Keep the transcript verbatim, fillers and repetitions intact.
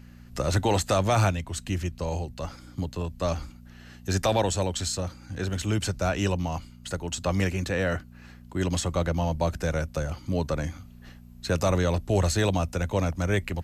se kuulostaa vähän niin kuin skifitouhulta, mutta tota, ja sitten avaruusaluksissa esimerkiksi lypsetään ilmaa, sitä kutsutaan milking the air, kun ilmassa on kaiken maailman bakteereita ja muuta, niin siellä tarvii olla puhdas ilma, että ne koneet mene rikki,